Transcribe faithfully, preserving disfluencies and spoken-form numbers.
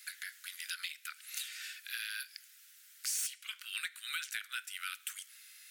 quindi da Meta, eh, si propone come alternativa a Twitter.